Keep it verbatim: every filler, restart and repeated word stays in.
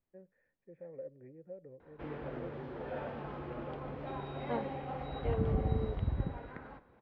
chứ, chứ sao lại em nghĩ như thế được, em em không có nghĩ như vậy. À, em